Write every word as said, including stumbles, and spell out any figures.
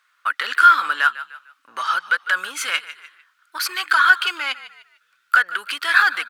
Hotel کا عملہ بہت بدتمیز ہے۔ اس نے کہا کہ میں کدو کی طرح دکھ